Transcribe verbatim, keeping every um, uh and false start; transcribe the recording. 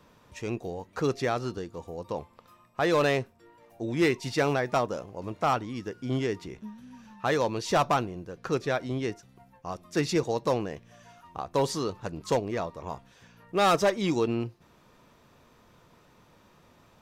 全国客家日的一个活动。还有呢，五月即将来到的我们大里邑的音乐节，还有我们下半年的客家音乐啊，这些活动呢，啊都是很重要的哈。那在艺文